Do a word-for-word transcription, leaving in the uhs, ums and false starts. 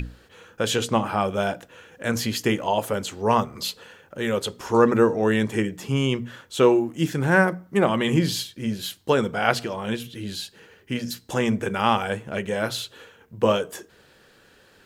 That's just not how that N C State offense runs. You know, it's a perimeter-orientated team. So Ethan Happ, you know, I mean, he's he's playing the basket line. He's he's, he's playing deny, I guess. But